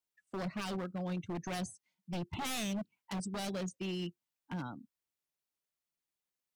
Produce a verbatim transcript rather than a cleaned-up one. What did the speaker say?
for how we're going to address the pain as well as the um,